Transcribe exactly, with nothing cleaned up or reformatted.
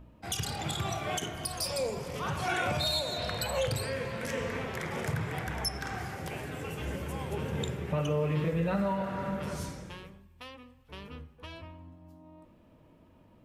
Fallo Olimpia Milano.